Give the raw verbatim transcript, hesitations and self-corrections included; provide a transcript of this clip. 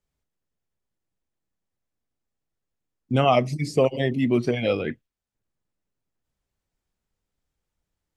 No, I've seen so many people say that. Like,